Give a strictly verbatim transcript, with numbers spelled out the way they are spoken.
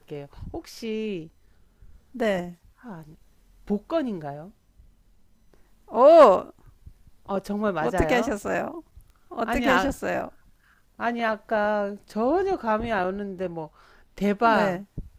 할게요. 혹시 네. 아, 복권인가요? 오, 어, 정말 어떻게 맞아요? 하셨어요? 아니, 어떻게 아, 하셨어요? 아니, 아까 전혀 감이 안 오는데, 뭐, 대박, 네.